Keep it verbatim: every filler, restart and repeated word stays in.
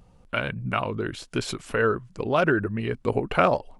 And now there's this affair of the letter to me at the hotel.